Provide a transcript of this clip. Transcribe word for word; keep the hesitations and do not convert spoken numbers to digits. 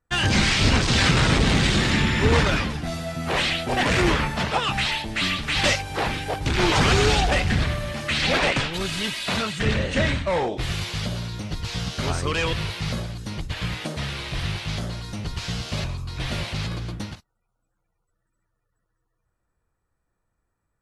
ケーオー。恐れを。